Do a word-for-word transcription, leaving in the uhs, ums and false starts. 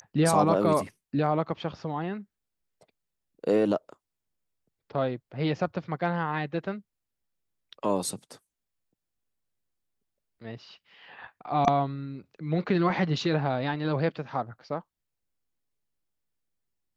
ليها صعبة قوي علاقة دي. ليها علاقة بشخص معين؟ إيه لا. طيب هي ثابتة في مكانها عادة؟ اه ثابتة. ماشي. أم ممكن الواحد يشيلها يعني لو هي بتتحرك، صح؟